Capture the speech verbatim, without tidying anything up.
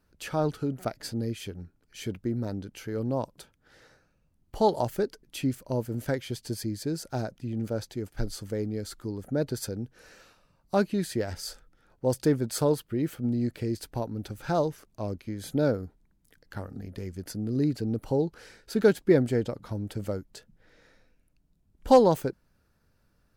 childhood vaccination should be mandatory or not. Paul Offit, Chief of Infectious Diseases at the University of Pennsylvania School of Medicine, argues yes, whilst David Salisbury from the U K's Department of Health argues no. Currently, David's in the lead in the poll, so go to b m j dot com to vote. Paul Offit